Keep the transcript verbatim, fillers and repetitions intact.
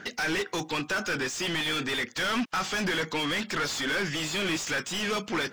aller au contact des six millions d'électeurs afin de les convaincre sur leur vision législative pour les